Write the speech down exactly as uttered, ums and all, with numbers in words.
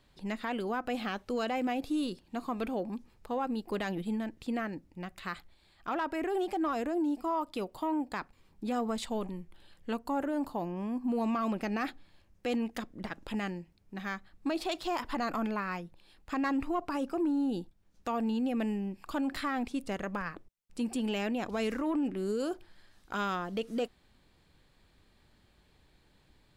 นะคะหรือว่าไปหาตัวได้ไหมที่นครปฐมเพราะว่ามีโกดังอยู่ที่นั่นที่นั่นนะคะเอาล่ะไปเรื่องนี้กันหน่อยเรื่องนี้ก็เกี่ยวข้องกับเยาวชนแล้วก็เรื่องของมัวเมาเหมือนกันนะเป็นกับดักพนันนะคะไม่ใช่แค่พนันออนไลน์พนันทั่วไปก็มีตอนนี้เนี่ยมันค่อนข้างที่จะระบาดจริงๆแล้วเนี่ยวัยรุ่นหรือเอ่อเด็ก